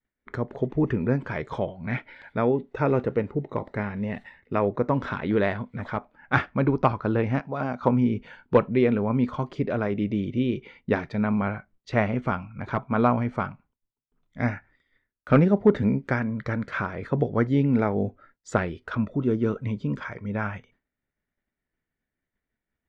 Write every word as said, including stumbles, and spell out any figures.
เขาเขาพูดถึงเรื่องขายของนะแล้วถ้าเราจะเป็นผู้ประกอบการเนี่ยเราก็ต้องขายอยู่แล้วนะครับอ่ะมาดูต่อกันเลยฮะว่าเขามีบทเรียนหรือว่ามีข้อคิดอะไรดีๆที่อยากจะนำมาแชร์ให้ฟังนะครับมาเล่าให้ฟังอ่ะคราวนี้เขาพูดถึงการการขายเขาบอกว่ายิ่งเราใส่คำพูดเยอะๆเนี่ยยิ่งขายไม่ได้